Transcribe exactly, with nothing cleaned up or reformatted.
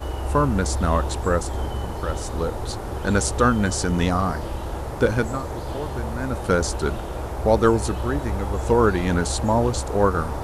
Firmness now expressed in compressed lips, and a sternness in the eye that had not before been manifested, while there was a breathing of authority in his smallest order.